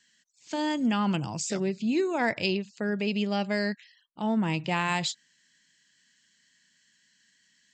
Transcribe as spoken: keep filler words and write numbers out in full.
phenomenal. So if you are a fur baby lover, oh my gosh,